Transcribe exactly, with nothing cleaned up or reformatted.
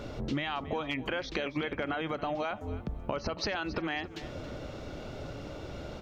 मैं आपको interest calculate करना भी बताऊंगा और सबसे अंत में